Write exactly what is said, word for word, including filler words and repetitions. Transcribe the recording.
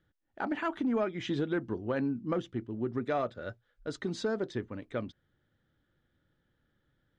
I mean, how can you argue she's a liberal when most people would regard her as conservative when it comes...